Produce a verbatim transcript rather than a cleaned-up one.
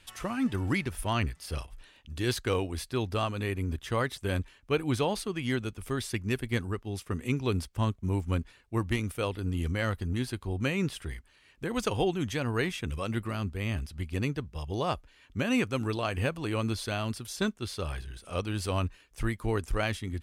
trying to redefine itself. Disco was still dominating the charts then, but it was also the year that the first significant ripples from England's punk movement were being felt in the American musical mainstream. There was a whole new generation of underground bands beginning to bubble up. Many of them relied heavily on the sounds of synthesizers, others on three-chord thrashing